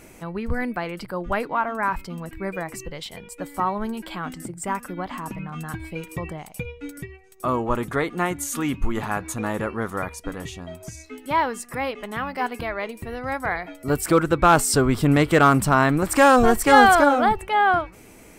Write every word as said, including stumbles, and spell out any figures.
Now, we were invited to go whitewater rafting with River Expeditions. The following account is exactly what happened on that fateful day. Oh, what a great night's sleep we had tonight at River Expeditions. Yeah, it was great, but now we gotta get ready for the river. Let's go to the bus so we can make it on time. Let's go, let's, let's go, go, let's go! Let's go!